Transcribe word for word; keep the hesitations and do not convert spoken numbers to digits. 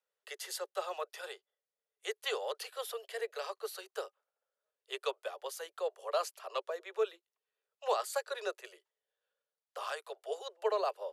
କିଛି ସପ୍ତାହ ମଧ୍ୟରେ ଏତେ ଅଧିକ ସଂଖ୍ୟାରେ ଗ୍ରାହକ ସହିତ ଏକ ବ୍ୟାବସାୟିକ ଭଡ଼ା ସ୍ଥାନ ପାଇବି ବୋଲି ମୁଁ ଆଶା କରିନଥିଲି। ତାହା ଏକ ବହୁତ ବଡ଼ ଲାଭ।